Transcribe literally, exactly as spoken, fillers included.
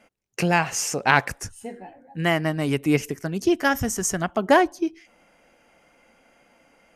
Class act. Ναι, ναι, ναι, γιατί η αρχιτεκτονική κάθεσαι σε ένα παγκάκι